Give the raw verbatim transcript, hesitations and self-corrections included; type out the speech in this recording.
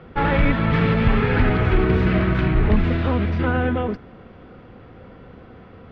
Once upon a time I was